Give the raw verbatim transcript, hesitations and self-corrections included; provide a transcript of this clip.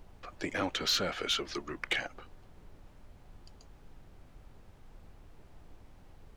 the outer surface of the root cap.